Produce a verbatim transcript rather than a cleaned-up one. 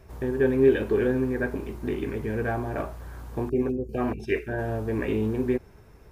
Nên cho nên người lớn tuổi rồi người ta cũng ít để ý mấy chuyện drama đó. Công ty mình toàn sếp à, về mấy nhân viên